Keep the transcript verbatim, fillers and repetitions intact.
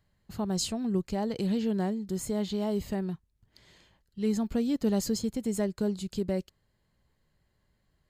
Information locale et régionale de C A G A F M. Les employés de la Société des alcools du Québec